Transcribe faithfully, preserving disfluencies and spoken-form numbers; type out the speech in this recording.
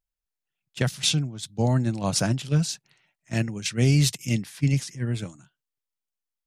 Jefferson was born in Los Angeles and was raised in Phoenix, Arizona.